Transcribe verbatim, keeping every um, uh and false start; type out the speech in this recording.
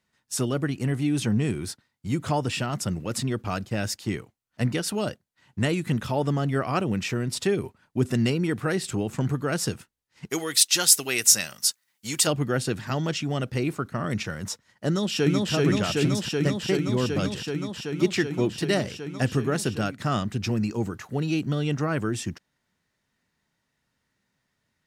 Celebrity interviews or news, you call the shots on what's in your podcast queue. And guess what? Now you can call them on your auto insurance too with the Name Your Price tool from Progressive. It works just the way it sounds. You tell Progressive how much you want to pay for car insurance, and they'll show you coverage options that fit your budget. Get your quote today at Progressive dot com to join the over twenty-eight million drivers who...